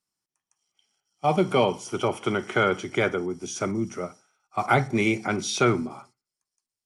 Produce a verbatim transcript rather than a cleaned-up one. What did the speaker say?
Other gods that often occur together with the Samudra are Agni and Soma.